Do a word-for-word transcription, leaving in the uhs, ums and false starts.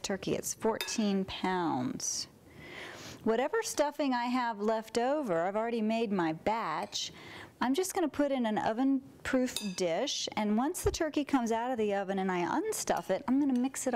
turkey. It's fourteen pounds. Whatever stuffing I have left over, I've already made my batch. I'm just going to put in an oven-proof dish, and once the turkey comes out of the oven and I unstuff it, I'm going to mix it